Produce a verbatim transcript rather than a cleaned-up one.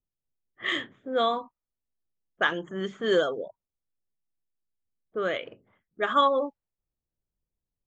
是哦，长知识了我。对，然后